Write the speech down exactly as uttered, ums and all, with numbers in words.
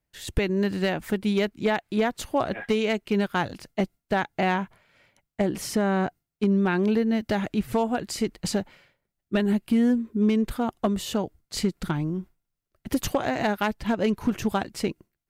spændende det der, fordi jeg, jeg, jeg tror, at det er generelt, at der er altså en manglende, der i forhold til, altså man har givet mindre omsorg til drenge. Det tror jeg er ret, har været en kulturel ting.